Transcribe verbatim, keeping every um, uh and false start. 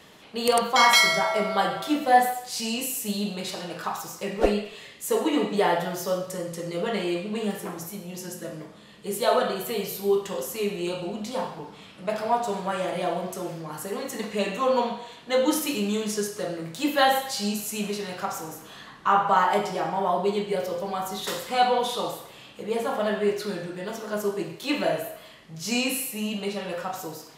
Neon fast and my give us G C make sure in the capsules every so we will be a Johnson Tenton when we have to receive new system. No, it's what they say is so to say we are good. Back out on my area, I want to once. I went to the pedronum, the boosty immune system. Give us G C vision and capsules. About Edia, Mama, when you be out of pharmacy shops, herbal shops. If you have a way to do, not because of give us G C mission and capsules.